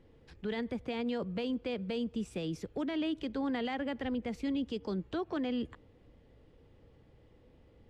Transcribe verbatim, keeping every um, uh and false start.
durante este año veinte veintiséis. Una ley que tuvo una larga tramitación y que contó con el